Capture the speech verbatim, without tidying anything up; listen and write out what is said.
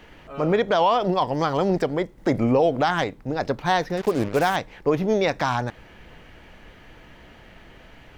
มันไม่ได้แปลว่ามึงออกกำลังแล้วมึงจะไม่ติดโรคได้มึงอาจจะแพร่เชื้อให้คนอื่นก็ได้โดยที่ไม่มีอาการ